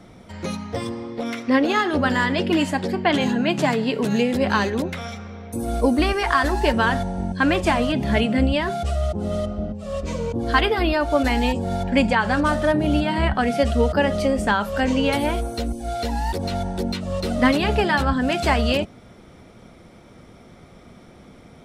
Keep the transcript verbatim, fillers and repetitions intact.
धनिया आलू बनाने के लिए सबसे पहले हमें चाहिए उबले हुए आलू। उबले हुए आलू के बाद हमें चाहिए हरी धनिया। हरी धनिया को मैंने थोड़ी ज्यादा मात्रा में लिया है और इसे धोकर अच्छे से साफ कर लिया है। धनिया के अलावा हमें चाहिए